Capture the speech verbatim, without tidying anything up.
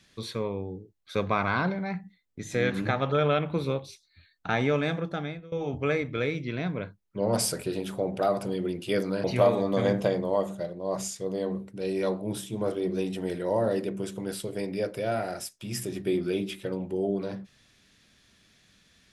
o seu, o seu baralho, né? E você ficava Uhum. duelando com os outros. Aí eu lembro também do Blade Blade, lembra? Nossa, que a gente comprava também brinquedo, né? Tinha Comprava no o, tinha o- noventa e nove, cara. Nossa, eu lembro. que Daí alguns tinham umas Beyblade melhor, aí depois começou a vender até as pistas de Beyblade, que era um bowl, né?